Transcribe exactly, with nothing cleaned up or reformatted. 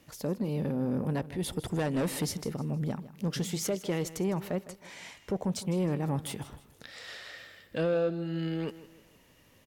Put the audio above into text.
personnes et euh, on a pu se retrouver à neuf et c'était vraiment bien. Donc je suis celle qui est restée en fait pour continuer euh, l'aventure. Euh...